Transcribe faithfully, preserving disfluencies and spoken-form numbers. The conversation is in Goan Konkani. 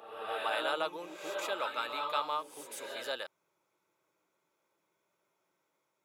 मोबायला लागून खुबश्या लोकांलीं कामां खूब सोंपीं जाल्यांत.